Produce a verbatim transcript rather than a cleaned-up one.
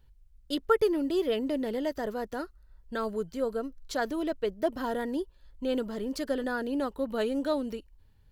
ఇప్పటి నుండి రెండు నెలల తర్వాత నా ఉద్యోగం, చదువుల పెద్ద భారాన్ని నేను భరించగలనా అని నాకు భయంగా ఉంది.